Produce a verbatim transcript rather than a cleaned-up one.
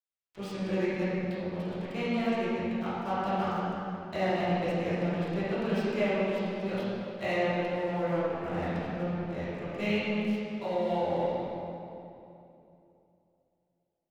Pues siempre dicen tú cosas pequeñas, dicen ah, falta más eh, investigación al respecto, pero sí que hay algunos estudios eh, como lo que por ejemplo el Procane o